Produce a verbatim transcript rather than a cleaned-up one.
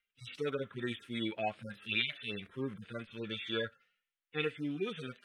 He's still going to produce for you offensively and improve defensively this year. And if you lose him, it's